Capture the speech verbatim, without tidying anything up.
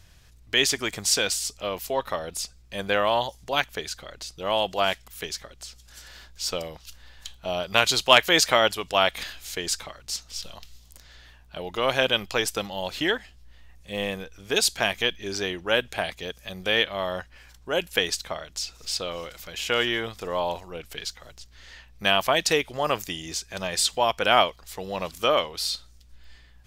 basically consists of four cards, and they're all black face cards. They're all black face cards. So uh, not just black face cards, but black face cards. So I will go ahead and place them all here. And this packet is a red packet, and they are red-faced cards. So if I show you, they're all red-faced cards. Now if I take one of these and I swap it out for one of those,